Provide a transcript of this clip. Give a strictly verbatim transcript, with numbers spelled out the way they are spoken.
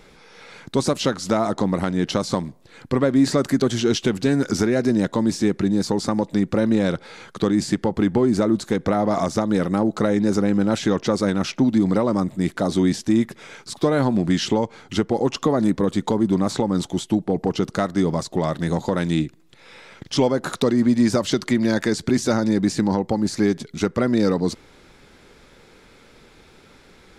To sa však zdá ako mrhanie časom. Prvé výsledky totiž ešte v deň zriadenia komisie priniesol samotný premiér, ktorý si popri boji za ľudské práva a za mier na Ukrajine zrejme našiel čas aj na štúdium relevantných kazuistík, z ktorého mu vyšlo, že po očkovaní proti covidu na Slovensku stúpol počet kardiovaskulárnych ochorení. Človek, ktorý vidí za všetkým nejaké sprisahanie, by si mohol pomyslieť, že premiérovo